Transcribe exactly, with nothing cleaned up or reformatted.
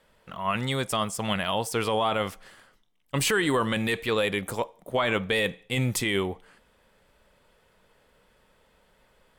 on you. It's on someone else. There's a lot of, I'm sure you were manipulated cl- quite a bit into